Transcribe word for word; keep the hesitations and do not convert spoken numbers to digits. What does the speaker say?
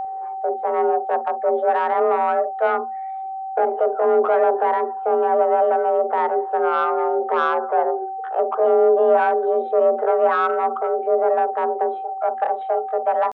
forse non è stata peggiorare molto, perché comunque le operazioni a livello militare sono aumentate e quindi oggi ci ritroviamo con più dell'ottantacinque per cento della